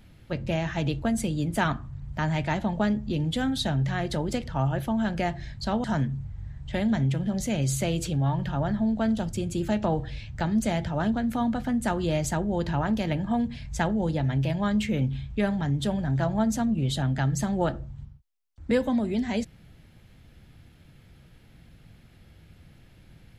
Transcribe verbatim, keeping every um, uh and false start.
域嘅系列軍事演習，但係解放軍仍將常態組織台海方向嘅所謂巡。蔡英文總統星期四前往台灣空軍作戰指揮部，感謝台灣軍方不分晝夜守護台灣嘅領空，守護人民嘅安全，讓民眾能夠安心如常咁生活。美國國務院喺